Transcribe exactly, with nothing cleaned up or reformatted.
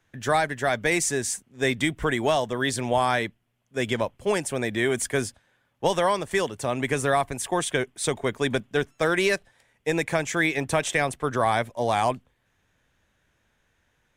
drive-to-drive basis, they do pretty well. The reason why they give up points when they do, it's because, well, they're on the field a ton because their offense scores so quickly, but they're thirtieth in the country in touchdowns per drive allowed.